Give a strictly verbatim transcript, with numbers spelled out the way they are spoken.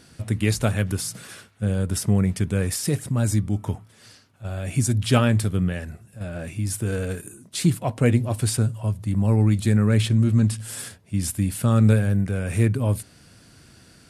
The guest I have this uh, this morning today, Seth Mazibuko. Uh, he's a giant of a man. Uh, he's the Chief Operating Officer of the Moral Regeneration Movement. He's the founder and uh, head of